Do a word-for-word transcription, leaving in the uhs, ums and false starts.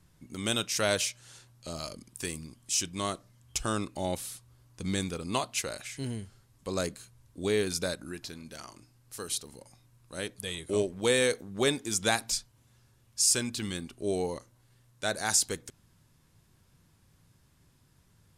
the men are trash uh, thing should not turn off the men that are not trash. Mm-hmm. But like, where is that written down? First of all, right? There you go. Or where? When is that sentiment or that aspect